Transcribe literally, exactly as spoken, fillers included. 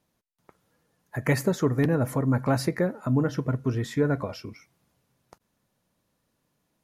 Aquesta s'ordena de forma clàssica amb una superposició de cossos.